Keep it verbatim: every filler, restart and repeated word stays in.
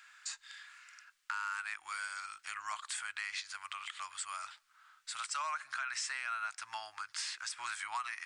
and it will it'll rock the foundations of another club as well. So that's all I can kind of say on it at the moment. I suppose if you want to,